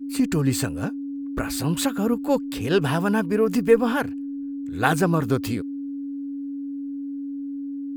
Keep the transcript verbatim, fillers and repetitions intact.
सी टोलीसँग प्रशंसकहरूको खेल भावना विरोधी व्यवहार लाजमर्दो थियो।